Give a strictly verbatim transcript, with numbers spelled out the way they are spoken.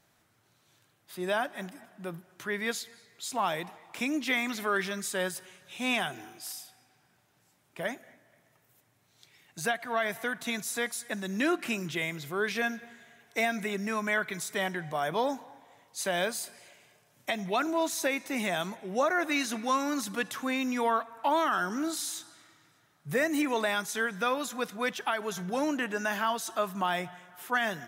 See that in the previous slide? King James Version says hands, okay? Zechariah thirteen six in the New King James Version and the New American Standard Bible says, and one will say to him, what are these wounds between your arms? Then he will answer, those with which I was wounded in the house of my friend.